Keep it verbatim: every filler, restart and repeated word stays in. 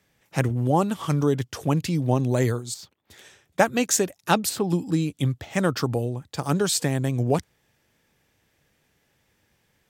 had one hundred twenty-one layers. That makes it absolutely impenetrable to understanding what